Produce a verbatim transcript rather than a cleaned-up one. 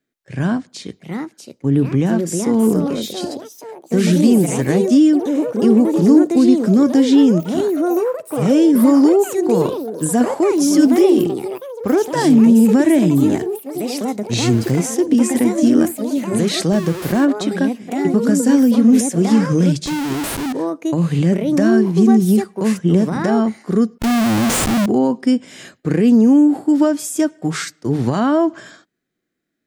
Кравчик, Кравчик полюбляв солодощі. Тож він зрадів і гукнув у вікно до жінки: «Гей, голубко, заходь сюди, продай мені варення». Жінка й собі зраділа, зайшла до Кравчика і показала йому свої глечики. Оглядав він їх, оглядав, крутив боки, принюхувався, куштував,